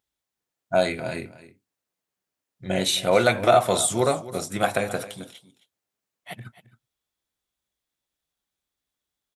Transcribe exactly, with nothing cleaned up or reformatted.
ايوه ايوه ايوه. ماشي، هقول لك بقى فزوره بس دي محتاجه تفكير.